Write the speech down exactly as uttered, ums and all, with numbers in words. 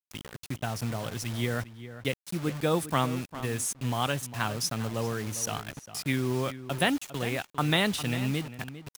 two thousand dollars a year. Yet he would go from this modest house on the Lower East Side to eventually a mansion in Midtown.